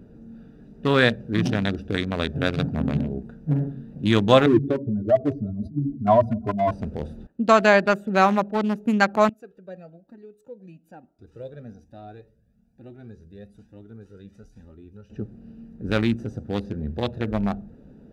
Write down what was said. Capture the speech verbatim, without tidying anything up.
To je više nego što je imala i predratna Banja Luka. I oborili stopu nezaposlenosti na osam zarez osam posto. Dodaje da su veoma ponosni na koncept Banja Luka ljudskog lica. Programe za stare, programe za djecu, programe za lica s invalidnošću, za lica sa posebnim potrebama,